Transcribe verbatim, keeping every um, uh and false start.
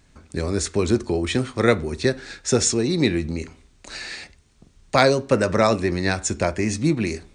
И он использует коучинг в работе со своими людьми. Павел подобрал для меня цитаты из Библии.